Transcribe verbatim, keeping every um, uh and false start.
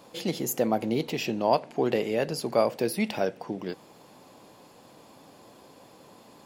Tatsächlich ist der magnetische Nordpol der Erde sogar auf der Südhalbkugel.